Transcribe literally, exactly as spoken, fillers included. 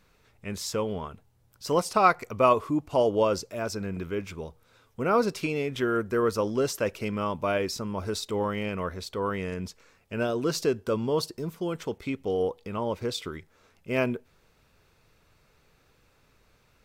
and so on. So let's talk about who Paul was as an individual. When I was a teenager, there was a list that came out by some historian or historians, and it listed the most influential people in all of history. And